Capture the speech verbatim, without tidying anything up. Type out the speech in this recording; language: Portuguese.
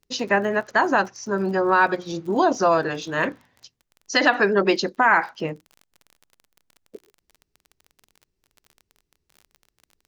chegado ainda atrasado, que se não me engano, lá abre de duas horas, né? Você já foi pro Beach Park?